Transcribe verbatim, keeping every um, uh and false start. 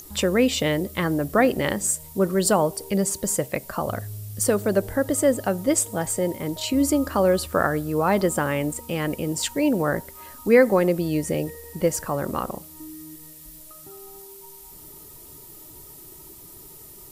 saturation and the brightness would result in a specific color. So for the purposes of this lesson and choosing colors for our U I designs and in screen work, we are going to be using this color model.